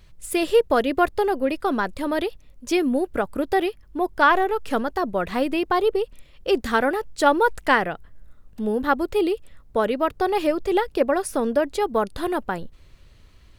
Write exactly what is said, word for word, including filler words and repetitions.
ସେହି ପରିବର୍ତ୍ତନଗୁଡ଼ିକ ମାଧ୍ୟମରେ ଯେ ମୁଁ ପ୍ରକୃତରେ ମୋ କାରର କ୍ଷମତା ବଢ଼ାଇ ଦେଇପାରିବି, ଏ ଧାରଣା ଚମତ୍କାର। ମୁଁ ଭାବୁଥିଲି ପରିବର୍ତ୍ତନ ହେଉଥିଲା କେବଳ ସୌନ୍ଦର୍ଯ୍ୟ ବର୍ଦ୍ଧନ ପାଇଁ।